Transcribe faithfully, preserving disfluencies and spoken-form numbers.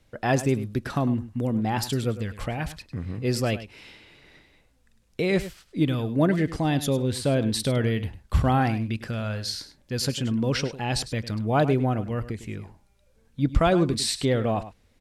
as they've become more masters of their craft, mm-hmm. is like, if, you know, one of your clients all of a sudden started crying because there's such an emotional aspect on why they want to work with you, you probably would have been scared off